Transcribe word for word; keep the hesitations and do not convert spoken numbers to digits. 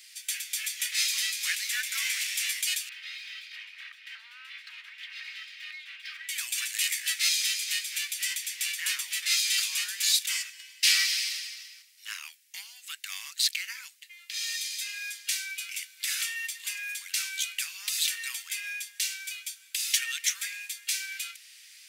where they are going. Tree over there. Now the cars stop. Now all the dogs get out. And now look where those dogs are going. To the tree.